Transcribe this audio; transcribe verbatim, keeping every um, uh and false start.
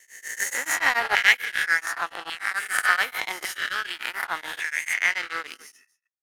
I have a life insurance company, term life and disability income insurance, and annuities.